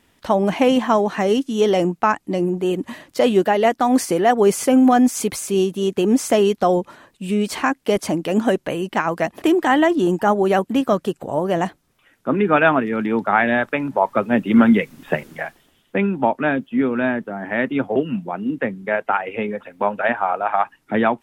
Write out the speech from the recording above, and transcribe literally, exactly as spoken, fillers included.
同氣候喺二零八零年，即係預計咧當時咧會升溫攝氏二點四度預測嘅情景去比較嘅。點解咧研究會有呢個結果嘅咧？咁呢個咧我哋要了解咧冰雹究竟係點樣形成嘅。冰雹咧主要咧就係喺一啲好唔穩定嘅大氣嘅情況底下啦吓，係有